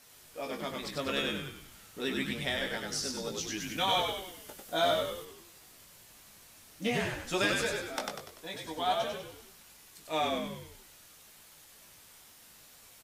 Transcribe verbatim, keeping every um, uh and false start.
other companies coming in and really wreaking havoc on the cymbal industry. No. Uh, yeah. So that's it. Uh, thanks for watching. Um,